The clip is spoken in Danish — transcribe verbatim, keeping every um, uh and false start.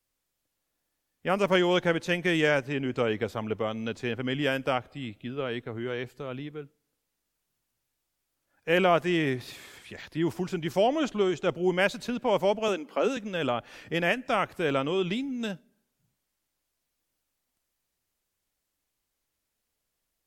I andre perioder kan vi tænke, ja, det nytter ikke at samle børnene til en familieandagt, de gider ikke at høre efter alligevel. Eller det, ja, det er jo fuldstændig formålsløst at bruge en masse tid på at forberede en prædiken, eller en andagt, eller noget lignende.